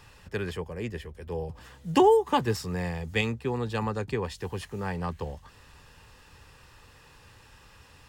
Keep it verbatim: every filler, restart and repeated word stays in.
ってるでしょうからいいでしょうけど、どうかですね勉強の邪魔だけはしてほしくないなと